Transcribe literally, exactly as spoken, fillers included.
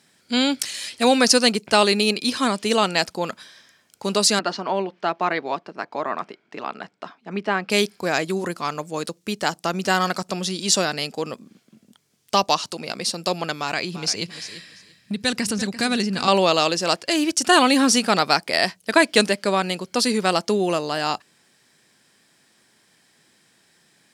Mm. Ja mun mielestä jotenkin tämä oli niin ihana tilanne, että kun, kun tosiaan tässä on ollut tämä pari vuotta tätä koronatilannetta ja mitään keikkoja ei juurikaan ole voitu pitää tai mitään ainakaan tommosia isoja niin kuin tapahtumia, missä on tommonen määrä ihmisiä. ihmisiä. Niin pelkästään se, kun käveli sinne alueella, oli sellainen, että ei vitsi, täällä on ihan sikana väkeä. Ja kaikki on tehkö vaan niin kuin tosi hyvällä tuulella ja